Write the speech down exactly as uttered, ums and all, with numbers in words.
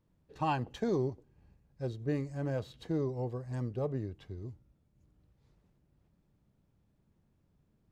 time two as being M S two over M W two.